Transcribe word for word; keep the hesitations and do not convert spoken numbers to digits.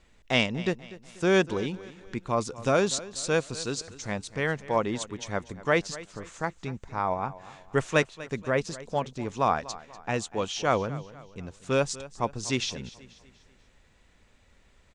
And thirdly, because those surfaces of transparent bodies which have the greatest refracting power reflect the greatest quantity of light, as was shown in the first proposition.